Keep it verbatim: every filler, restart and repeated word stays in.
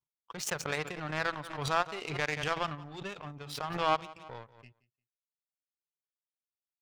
Queste atlete non erano sposate e gareggiavano nude o indossando abiti corti.